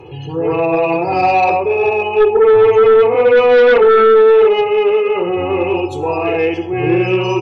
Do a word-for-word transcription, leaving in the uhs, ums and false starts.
From the world's wide will